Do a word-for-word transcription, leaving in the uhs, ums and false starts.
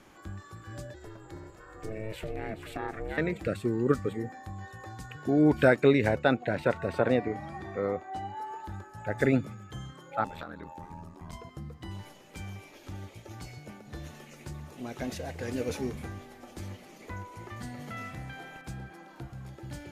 Ini sungai besarnya. Ini sudah surut bosku. Udah kelihatan dasar-dasarnya tuh. Tuh. Udah kering sampai sana itu. Makan seadanya bosku.